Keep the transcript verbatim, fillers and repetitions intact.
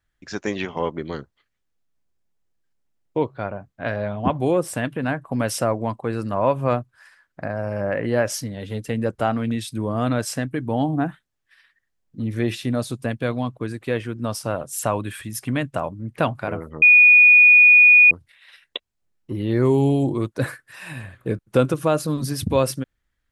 O que você tem de hobby, mano? Pô, cara, é uma boa sempre, né? Começar alguma coisa nova. É, e assim, a gente ainda tá no início do ano, é sempre bom, né? Investir nosso tempo em alguma coisa que ajude nossa saúde física e mental. Então, cara, Aham. eu, eu, t- eu tanto faço uns esportes